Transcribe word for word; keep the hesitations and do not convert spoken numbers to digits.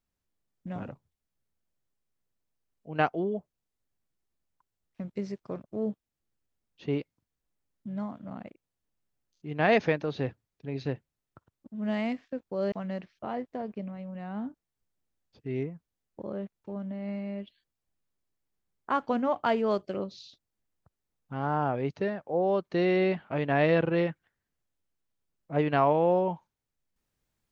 No. Claro. Una U. Empiece con U. Sí. No, no hay. Y una F entonces, tiene que ser. Una F, podés poner falta, que no hay una A. Sí. Podés poner... Ah, con O hay otros. Ah, ¿viste? O, T, hay una R, hay una O.